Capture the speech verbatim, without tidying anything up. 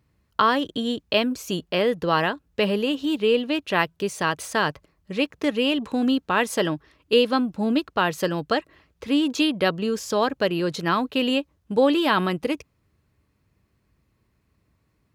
आई E M C L द्वारा पहले ही railway track के साथ साथ रिक्त रेल भूमि पार्सलों एवं भूमिक पार्सलों पर थ्री जी डब्ल्यू सौर परियोजनाओं के लिए बोली आमंत्रित